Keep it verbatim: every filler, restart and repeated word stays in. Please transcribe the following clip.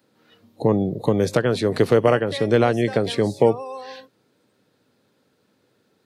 con, con esta canción que fue para Canción del Año y Canción Pop.